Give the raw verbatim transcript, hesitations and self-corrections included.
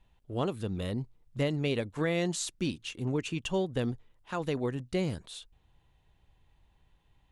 One of the men then made a grand speech in which he told them how they were to dance.